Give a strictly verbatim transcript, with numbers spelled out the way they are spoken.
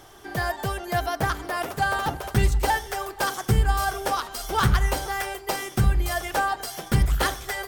الدنيا فتحنا كتاب مش جن وتحضير ارواح وعرفنا ان الدنيا دي باب تضحك